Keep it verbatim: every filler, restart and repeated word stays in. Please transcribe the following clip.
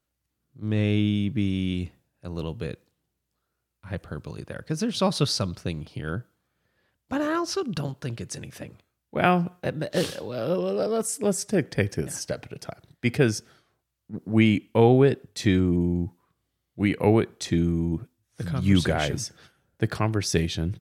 maybe a little bit hyperbole there, because there's also something here, but I also don't think it's anything. Well, uh, uh, well let's let's take take it a step at a time, because we owe it to we owe it to you guys, the conversation,